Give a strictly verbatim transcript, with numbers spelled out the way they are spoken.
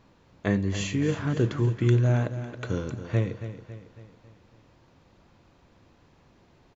And she had to be like her.